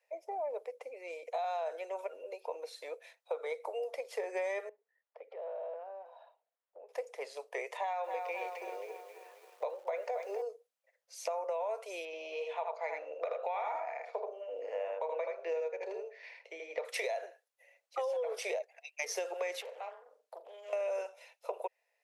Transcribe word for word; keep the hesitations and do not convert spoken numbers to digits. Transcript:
Thế sao anh biết thích gì? À, nhưng nó vẫn đi còn một xíu. Hồi bé cũng thích chơi game, thích ờ, cũng thích thể dục thể thao, mấy cái thứ bóng bánh các thứ. Sau đó thì học hành bận quá, không ờ, bóng bánh được các thứ thì đọc truyện. Chuyển sang đọc Ồ, truyện. Ngày xưa cũng mê truyện lắm, cũng ờ, không có